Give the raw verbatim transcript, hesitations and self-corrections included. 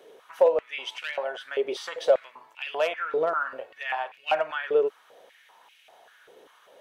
full of these trailers, maybe six of them. I later learned that one of my little